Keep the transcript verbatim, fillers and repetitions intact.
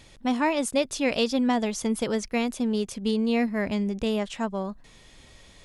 My heart is knit to your aged mother, since it was granted me to be near her in the day of trouble.